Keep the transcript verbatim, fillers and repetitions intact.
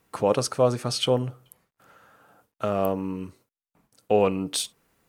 Quarters quasi fast schon. Ähm, und